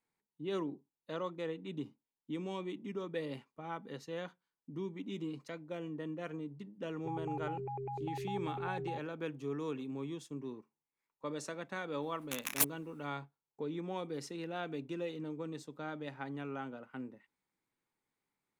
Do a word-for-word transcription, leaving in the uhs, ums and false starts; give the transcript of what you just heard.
yeru e roggere ɗiɗi yimoɓe ɗiɗoɓe paap e cheikh duuɓi ɗiɗi caggal nden darni diɗɗal mumen ngal fifima aadi e label jololi mo Youssou Ndour koɓe sagataɓe worɓe ɓe ganduɗa ko yimoɓe sehilaɓe gila ina goni sukaɓe ha ñallagal hande.